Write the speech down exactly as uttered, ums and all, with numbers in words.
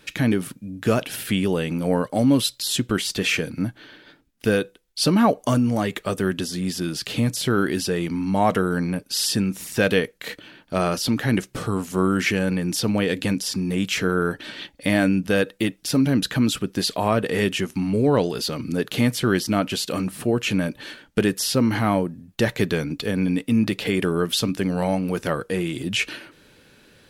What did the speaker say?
kind of gut feeling or almost superstition that somehow, unlike other diseases, cancer is a modern, synthetic, uh, some kind of perversion in some way against nature, and that it sometimes comes with this odd edge of moralism, that cancer is not just unfortunate, but it's somehow decadent and an indicator of something wrong with our age.